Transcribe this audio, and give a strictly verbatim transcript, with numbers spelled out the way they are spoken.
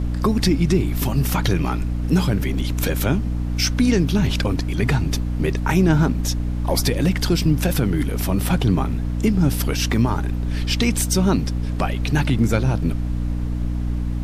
Gute Idee von Fackelmann. Noch ein wenig Pfeffer? Spielend leicht und elegant. Mit einer Hand. Aus der elektrischen Pfeffermühle von Fackelmann. Immer frisch gemahlen. Stets zur Hand. Bei knackigen Salaten